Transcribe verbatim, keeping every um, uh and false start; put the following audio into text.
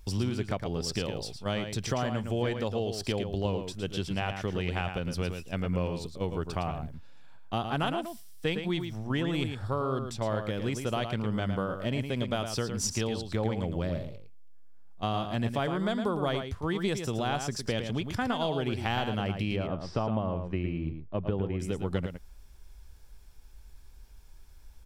lose a couple of skills, right? To try and avoid the whole skill bloat that just naturally happens with M M Os over time. Uh, and I don't think we've really heard, Tark, at least that I can remember, anything about certain skills going away. Uh, and if I remember right, previous to the last expansion, we kind of already had an idea of some of the abilities that were going to